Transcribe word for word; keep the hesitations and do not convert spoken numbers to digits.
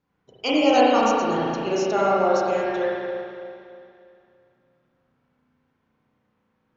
Any other consonant to get a Star Wars character?